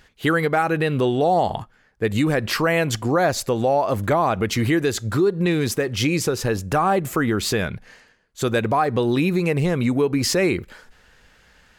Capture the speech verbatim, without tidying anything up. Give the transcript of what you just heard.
hearing about it in the law, that you had transgressed the law of God, but you hear this good news that Jesus has died for your sin, so that by believing in him, you will be saved.